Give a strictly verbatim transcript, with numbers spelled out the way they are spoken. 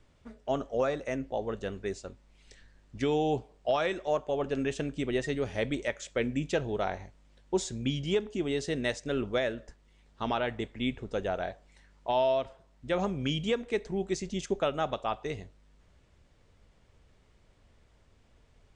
On oil and power generation. जो oil और power generation की वजह से जो हैवी एक्सपेंडिचर हो रहा है, उस मीडियम की वजह से नेशनल वेल्थ हमारा डिप्लीट होता जा रहा है। और जब हम मीडियम के थ्रू किसी चीज़ को करना बताते हैं